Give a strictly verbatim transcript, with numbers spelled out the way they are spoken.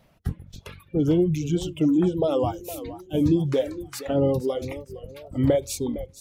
Brazilian Jiu-Jitsu to me is my life. I need that. It's kind of like a medicine